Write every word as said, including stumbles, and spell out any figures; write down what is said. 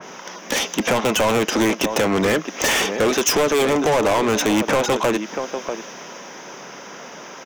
이평선 정확하게 두 개 있기 때문에 여기서 추가적인 횡보가 나오면서 이평선까지